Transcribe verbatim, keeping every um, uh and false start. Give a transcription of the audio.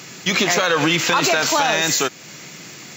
You can try to refinish that fence or